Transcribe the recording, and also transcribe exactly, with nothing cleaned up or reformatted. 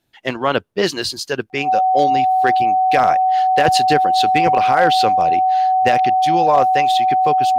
and run a business instead of being the only freaking guy. That's the difference. So being able to hire somebody that could do a lot of things so you could focus